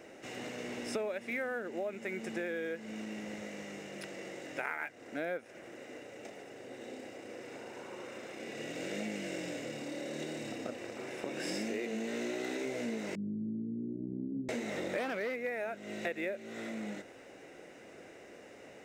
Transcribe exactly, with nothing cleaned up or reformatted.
So if you're wanting to do... Damn it, move. For fuck's sake. Anyway, yeah, that idiot.